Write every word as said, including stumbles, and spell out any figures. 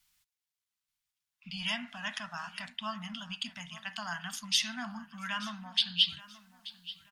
Direm per acabar que actualment la Viquipèdia catalana funciona amb un programa molt senzill.